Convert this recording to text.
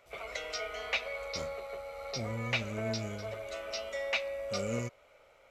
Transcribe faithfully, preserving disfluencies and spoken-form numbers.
Uh, uh, uh.